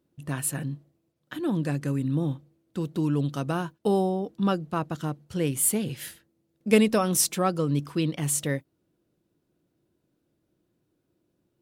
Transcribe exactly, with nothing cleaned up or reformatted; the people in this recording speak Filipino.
Tasan, ano ang gagawin mo? Tutulong ka ba o magpapaka-play safe? Ganito ang struggle ni Queen Esther.